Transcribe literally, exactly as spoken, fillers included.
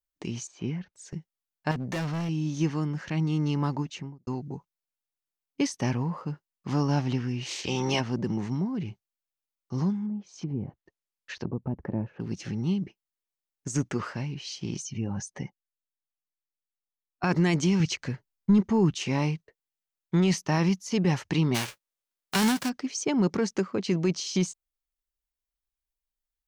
ты сердце, отдавая его на хранение могучему дубу. И старуха, вылавливающая неводом в море лунный свет, чтобы подкрашивать в небе затухающие звезды. Одна девочка не поучает, не ставит себя в пример. Она, как и все мы, просто хочет быть счастливой.